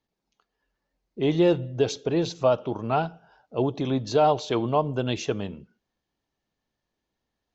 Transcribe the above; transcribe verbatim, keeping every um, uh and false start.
Ella després va tornar a utilitzar el seu nom de naixement.